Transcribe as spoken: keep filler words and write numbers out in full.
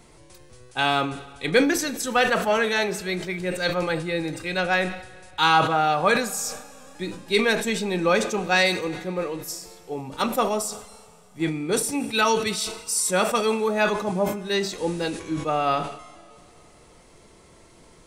Ähm, ich bin ein bisschen zu weit nach vorne gegangen, deswegen klicke ich jetzt einfach mal hier in den Trainer rein. Aber heute ist, gehen wir natürlich in den Leuchtturm rein und kümmern uns um Ampharos. Wir müssen, glaube ich, Surfer irgendwo herbekommen, hoffentlich, um dann über